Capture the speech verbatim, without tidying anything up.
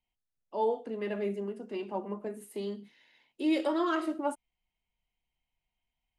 Ou primeira vez em muito tempo, alguma coisa assim. E eu não acho que você